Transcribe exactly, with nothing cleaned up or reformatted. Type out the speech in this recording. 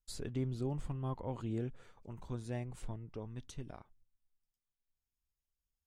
dem Sohn von Marc Aurèle und Cousin von Domitilla.